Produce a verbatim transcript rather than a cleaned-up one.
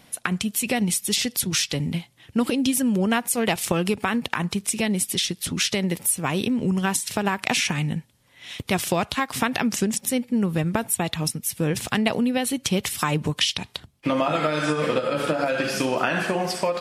Antiziganistische Zustände. Noch in diesem Monat soll der Folgeband Antiziganistische Zustände zwei im Unrast Verlag erscheinen. Der Vortrag fand am fünfzehnten November zweitausendzwölf an der Universität Freiburg statt. Normalerweise oder öfter halte ich so Einführungsvorträge